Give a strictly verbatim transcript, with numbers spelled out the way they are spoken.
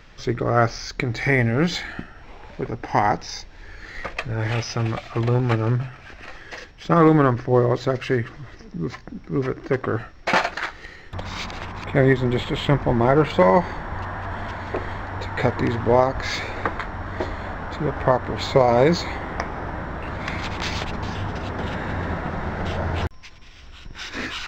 See, glass containers with the pots. And I have some aluminum. It's not aluminum foil, it's actually a little bit thicker. Okay, I'm using just a simple miter saw to cut these blocks to the proper size.